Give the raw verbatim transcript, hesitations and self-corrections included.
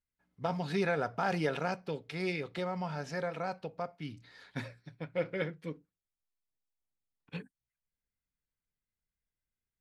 Vamos a ir a la par y al rato, ¿o ¿qué? ¿O qué vamos a hacer al rato, papi? Tú-